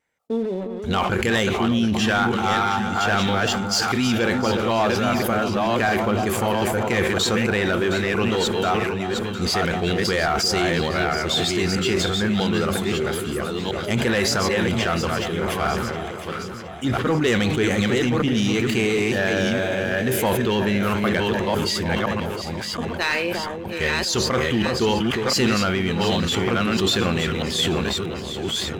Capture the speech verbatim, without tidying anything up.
No, perché lei comincia a, diciamo, a scrivere qualcosa, a far scaricare qualche foto, perché forse Andrea l'aveva rodotta insieme comunque a Seymour, a Sostene, eccetera, nel mondo della fotografia, e anche lei stava cominciando a fotografare. Il problema in quei tempi lì è che eh, le foto venivano pagate pochissimo, okay. Okay. Soprattutto se non avevi nome, soprattutto se non eri nessuno.